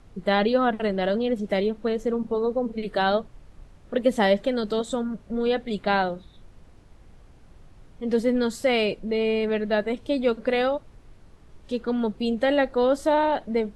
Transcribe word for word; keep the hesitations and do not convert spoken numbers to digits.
universitarios o arrendar a universitarios puede ser un poco complicado porque sabes que no todos son muy aplicados. Entonces, no sé, de verdad es que yo creo que como pinta la cosa, de